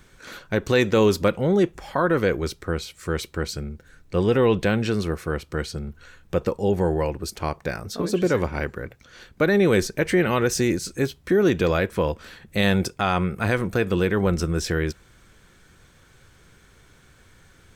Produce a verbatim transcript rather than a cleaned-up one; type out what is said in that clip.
I played those, but only part of it was pers- first person. The literal dungeons were first person, but the overworld was top down. So oh, it was a bit of a hybrid. But anyways, Etrian Odyssey is, is purely delightful. And um, I haven't played the later ones in the series.